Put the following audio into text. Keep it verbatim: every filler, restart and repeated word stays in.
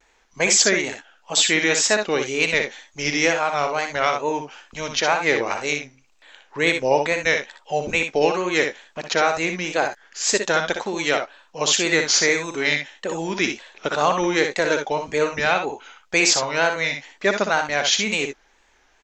မိတ်ဆွေဩစတြေးလျဆက်သွယ်ရေးနဲ့မီဒီယာအာဏာပိုင်များကိုညွှန်ကြားခဲ့ပါတယ်။ Ray Morgan နဲ့ Omni Paul တို့ရဲ့မကြာသေးမီကစစ်တမ်းတစ်ခုအရ Australian ဆယ်ဦးတွင်တဦးသည်၎င်းတို့ရဲ့ telecom bill များကိုပေးဆောင်ရတွင်ပြဿနာများရှိနေ